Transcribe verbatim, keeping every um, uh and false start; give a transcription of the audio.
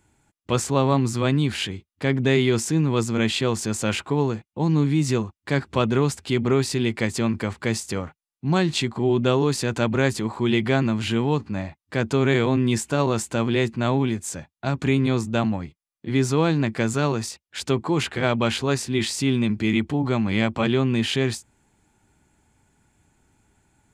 По словам звонившей, когда ее сын возвращался со школы, он увидел, как подростки бросили котенка в костер. Мальчику удалось отобрать у хулиганов животное, которое он не стал оставлять на улице, а принес домой. Визуально казалось, что кошка обошлась лишь сильным перепугом и опаленной шерстью.